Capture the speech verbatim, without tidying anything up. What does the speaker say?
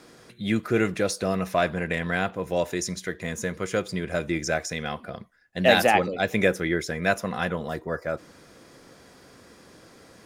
you could have just done a five minute AMRAP of all facing strict handstand push-ups and you would have the exact same outcome. And that's exactly. when I think that's what you're saying. That's when I don't like workouts.